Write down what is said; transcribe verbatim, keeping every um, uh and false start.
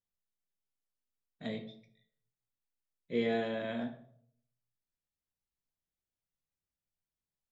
ايوه. هي